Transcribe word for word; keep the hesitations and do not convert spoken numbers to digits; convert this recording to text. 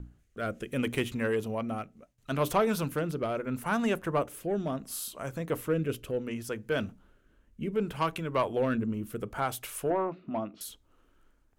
at the in the kitchen areas and whatnot. And I was talking to some friends about it, and finally, after about four months, I think a friend just told me, he's like, Ben, you've been talking about Lauren to me for the past four months,